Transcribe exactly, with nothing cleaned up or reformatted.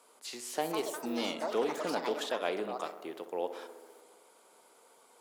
実際にですねどういうふうな読者がいるのかっていうところ